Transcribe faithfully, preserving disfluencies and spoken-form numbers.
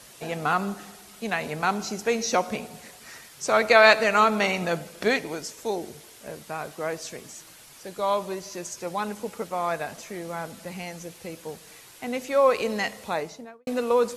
Your mum, you know, your mum, she's been shopping. So I go out there and I mean the boot was full of uh, groceries. So God was just a wonderful provider through um, the hands of people. And if you're in that place, you know, when the Lord's